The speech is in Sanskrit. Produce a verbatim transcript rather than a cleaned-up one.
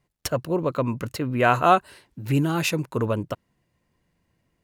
अर्थपूर्वकं पृथिव्याः विनाशं कुर्वन्तः।